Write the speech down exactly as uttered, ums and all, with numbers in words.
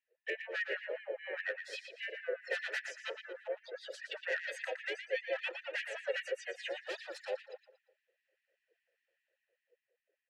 Et pour également la possibilité de faire un maximum de ventes sur ces canaux. Parce qu'en plus, il y a beaucoup de commerçants de l'association d'autres stands.